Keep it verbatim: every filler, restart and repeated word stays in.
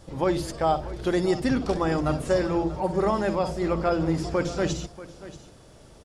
wojska, które nie tylko mają na celu obronę własnej lokalnej społeczności,